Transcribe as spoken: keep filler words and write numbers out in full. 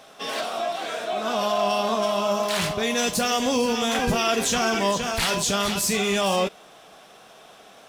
بین تموم پرچم و پرچم سیاه